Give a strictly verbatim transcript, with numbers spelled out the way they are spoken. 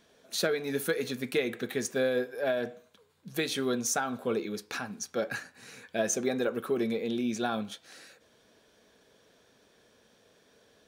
showing you the footage of the gig because the uh, visual and sound quality was pants, but uh, so we ended up recording it in Lee's lounge.